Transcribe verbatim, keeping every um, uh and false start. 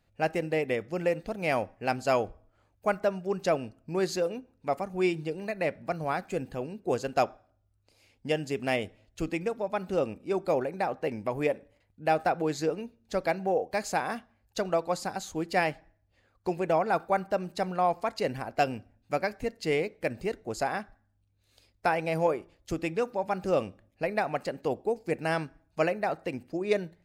là tiền đề để vươn lên thoát nghèo, làm giàu, quan tâm vun trồng, nuôi dưỡng và phát huy những nét đẹp văn hóa truyền thống của dân tộc. Nhân dịp này, Chủ tịch nước Võ Văn Thưởng yêu cầu lãnh đạo tỉnh và huyện đào tạo bồi dưỡng cho cán bộ các xã, trong đó có xã Suối Chai. Cùng với đó là quan tâm chăm lo phát triển hạ tầng và các thiết chế cần thiết của xã. Tại ngày hội, Chủ tịch nước Võ Văn Thưởng, lãnh đạo Mặt trận Tổ quốc Việt Nam và lãnh đạo tỉnh Phú Yên